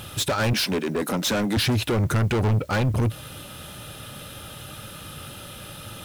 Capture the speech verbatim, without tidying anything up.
ist der Einschnitt in der Konzerngeschichte und könnte rund ein Prozent